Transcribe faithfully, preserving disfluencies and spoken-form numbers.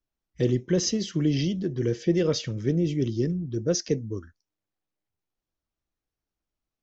Elle est placée sous l'égide de la Fédération vénézuélienne de basket-ball.